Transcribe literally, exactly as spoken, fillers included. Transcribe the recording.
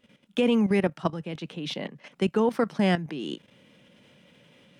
getting rid of public education. They go for Plan B.